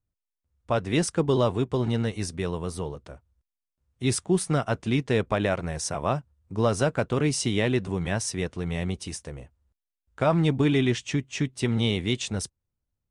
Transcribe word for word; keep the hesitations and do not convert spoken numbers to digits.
Подвеска была выполнена из белого золота. Искусно отлитая полярная сова, глаза которой сияли двумя светлыми аметистами. Камни были лишь чуть-чуть темнее вечно